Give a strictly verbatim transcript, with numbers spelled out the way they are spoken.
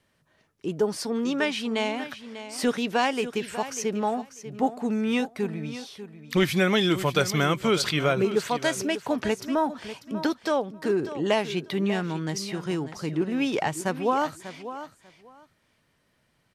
Et dans son imaginaire, ce rival était forcément beaucoup mieux que lui. Oui, finalement, il le fantasmait un peu, ce rival. Mais il le fantasmait complètement. D'autant que, là, j'ai tenu à m'en assurer auprès de lui, à savoir...